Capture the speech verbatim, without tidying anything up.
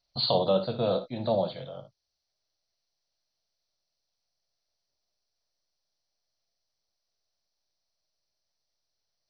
手的这个运动，我觉得